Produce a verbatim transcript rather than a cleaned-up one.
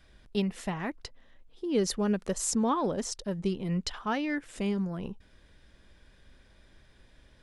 In fact, he is one of the smallest of the entire family.